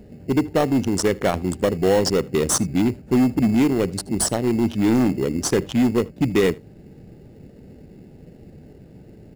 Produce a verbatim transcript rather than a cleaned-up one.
O deputado José Carlos Barbosa, P S B, foi o primeiro a discursar elogiando a iniciativa que deve